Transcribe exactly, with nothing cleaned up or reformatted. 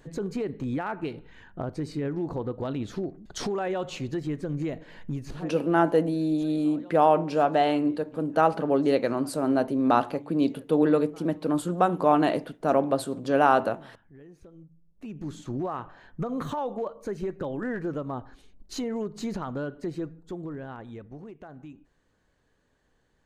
证件抵押给呃这些入口的管理处，出来要取这些证件。你 giornate di pioggia, vento e quant'altro vuol dire che non sono andati in barca e quindi tutto quello che ti mettono sul bancone è tutta roba surgelata. 人生地不熟啊，能耗过这些狗日子的吗？进入机场的这些中国人啊，也不会淡定。